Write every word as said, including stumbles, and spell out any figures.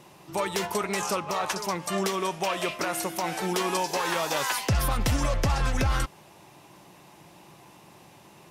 Voglio un cornetto al bacio, fanculo, lo voglio presto, fanculo, lo voglio adesso. Fanculo Padula.